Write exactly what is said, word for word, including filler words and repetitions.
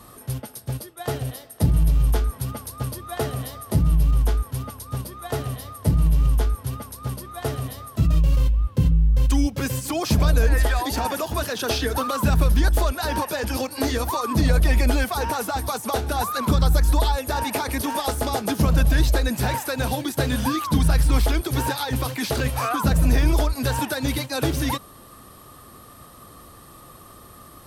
Du bist so spannend. Ich habe doch mal recherchiert und war sehr verwirrt von ein paar Battle-Runden hier von dir gegen Liv. Alter, sag, was war das? Im Konter sagst du allen da, wie kacke du warst, Mann. Du frontet dich, deinen Text, deine Homies, deine League. Du sagst nur schlimm, du bist ja einfach gestrickt. Du sagst in Hinrunden, dass du deine Gegner liebst.